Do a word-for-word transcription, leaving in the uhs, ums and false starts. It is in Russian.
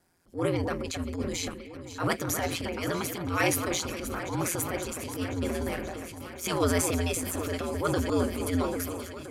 Уровень добычи в будущем. Об этом сообщили ведомостям два источника, знакомых со статистикой Минэнерго. Всего за семь месяцев этого года было введено в эксплуатацию